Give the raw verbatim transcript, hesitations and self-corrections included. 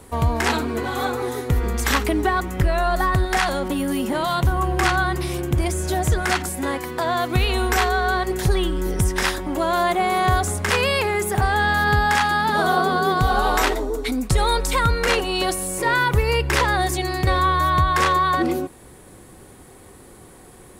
I'm talking about, girl, I love you, you're the one. This just looks like a rerun. Please, what else is on? And don't tell me you're sorry, cause you're not.